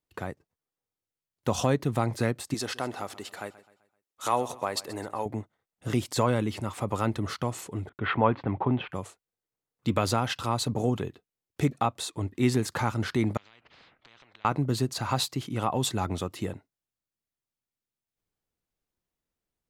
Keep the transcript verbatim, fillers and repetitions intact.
Doch heute wankt selbst diese Standhaftigkeit. Rauch beißt in den Augen, riecht säuerlich nach verbranntem Stoff und geschmolzenem Kunststoff. Die Basarstraße brodelt. Pick-ups und Eselskarren stehen bereit, während Ladenbesitzer hastig ihre Auslagen sortieren.